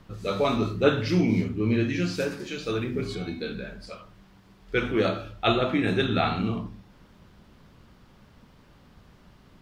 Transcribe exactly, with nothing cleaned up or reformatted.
da quando da giugno duemiladiciassette c'è stata l'inversione di tendenza, per cui alla fine dell'anno